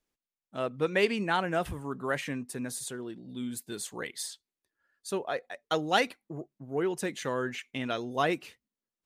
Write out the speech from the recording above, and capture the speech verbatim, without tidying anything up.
uh, but maybe not enough of regression to necessarily lose this race. So I, I, I like Royal Take Charge, and I like